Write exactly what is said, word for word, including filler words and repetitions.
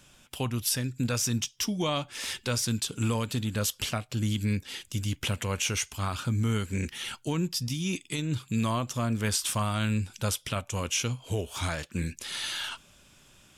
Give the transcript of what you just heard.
Produzenten, das sind Tour, das sind Leute, die das Platt lieben, die die plattdeutsche Sprache mögen und die in Nordrhein-Westfalen das Plattdeutsche hochhalten.